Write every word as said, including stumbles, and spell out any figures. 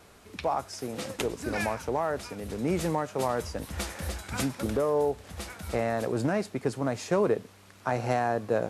boxing, Filipino martial arts, and Indonesian martial arts, and Jeet Kune Do. And it was nice because when I showed it, I had uh,